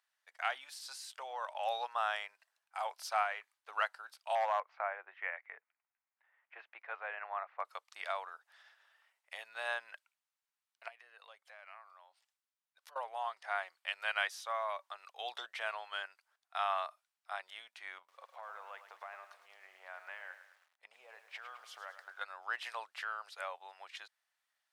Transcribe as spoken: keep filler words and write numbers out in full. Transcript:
Like, I used to store all of mine outside, the records all outside of the jacket, just because I didn't want to fuck up the outer. And then, and I did it like that, I don't know, for a long time. And then I saw an older gentleman uh, on YouTube, a part of like the vinyl community on there, and he had a Germs record, an original Germs album, which is